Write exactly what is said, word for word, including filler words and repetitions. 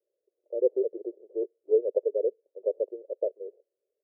Other free activities include growing a pocket garden and constructing a pipe maze.